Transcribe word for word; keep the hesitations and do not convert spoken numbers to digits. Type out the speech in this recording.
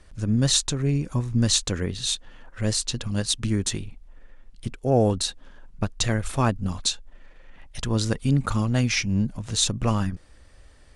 The mystery of mysteries rested on its beauty. It awed, but terrified not. It was the incarnation of the sublime.